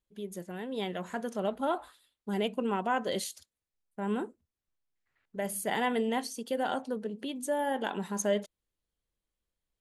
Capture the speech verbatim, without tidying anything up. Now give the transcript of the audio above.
بيتزا تمام، يعني لو حد طلبها وهناكل مع بعض قشطة، فاهمة؟ بس انا من نفسي كده اطلب البيتزا لا، ما حصلتش.